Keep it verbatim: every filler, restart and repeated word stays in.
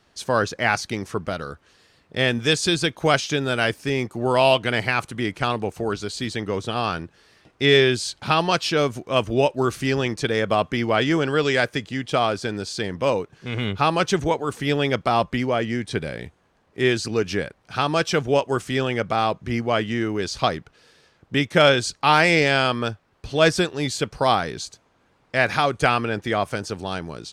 as far as asking for better. And this is a question that I think we're all going to have to be accountable for as the season goes on, is how much of, of what we're feeling today about B Y U, and really I think Utah is in the same boat, mm-hmm. how much of what we're feeling about B Y U today is legit? How much of what we're feeling about B Y U is hype? Because I am pleasantly surprised at how dominant the offensive line was.